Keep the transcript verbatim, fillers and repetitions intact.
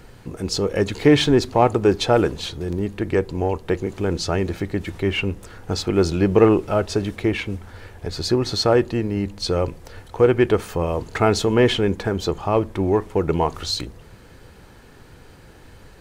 And so education is part of the challenge. They need to get more technical and scientific education as well as liberal arts education. And so civil society needs uh, quite a bit of uh, transformation in terms of how to work for democracy.